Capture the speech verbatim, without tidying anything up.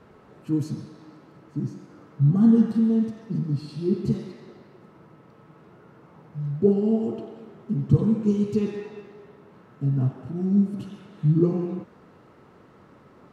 chosen. It says, management initiated, board interrogated, and approved long